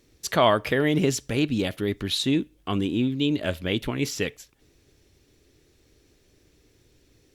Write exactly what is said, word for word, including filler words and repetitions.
his car carrying his baby after a pursuit on the evening of May twenty-sixth.